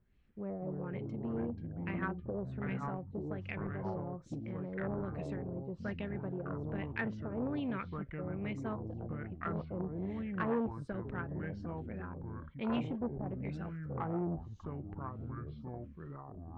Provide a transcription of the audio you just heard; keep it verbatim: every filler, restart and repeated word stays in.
where I want it to be. I have goals for myself just like everybody else, and I want to look a certain way just like everybody else, but I'm finally not comparing myself to other people, and I am so proud of myself for that. And you should be proud of yourself too. I am so proud of myself for that.